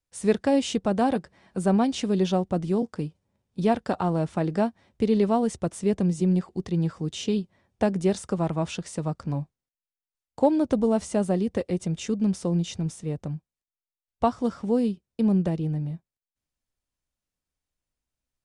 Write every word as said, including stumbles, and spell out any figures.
Сверкающий подарок заманчиво лежал под елкой, ярко-алая фольга переливалась под светом зимних утренних лучей, так дерзко ворвавшихся в окно. Комната была вся залита этим чудным солнечным светом. Пахло хвоей и мандаринами.